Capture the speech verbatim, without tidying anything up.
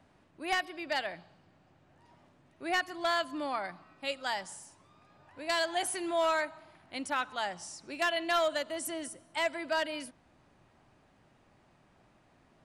We have to be better. We have to love more, hate less. We got to listen more and talk less. We got to know that this is everybody's